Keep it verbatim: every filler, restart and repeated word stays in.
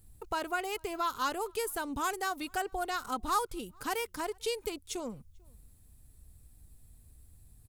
પરવડે તેવા આરોગ્ય સંભાળના વિકલ્પોના અભાવથી ખરેખર ચિંતિત છું.